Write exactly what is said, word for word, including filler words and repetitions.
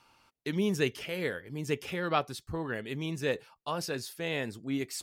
it means they care. It means they care about this program. It means that us as fans, we expect